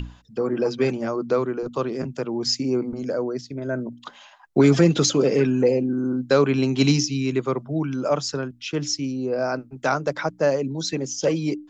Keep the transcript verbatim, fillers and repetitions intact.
الدوري الاسباني او الدوري الايطالي انتر وسي ميل او اي سي ميلان ويوفنتوس، ال- الدوري الانجليزي ليفربول ارسنال تشيلسي. انت عندك حتى الموسم السيء